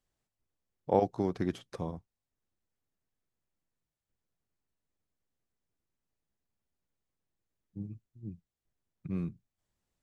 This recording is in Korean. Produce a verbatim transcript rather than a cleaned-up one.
어, 그거 되게 좋다. 음, 음. 음.